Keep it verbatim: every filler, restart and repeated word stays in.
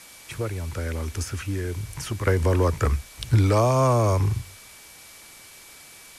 și varianta aia altă să fie supraevaluată. La